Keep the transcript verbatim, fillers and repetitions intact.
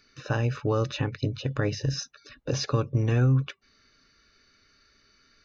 five World Championship races, but scored no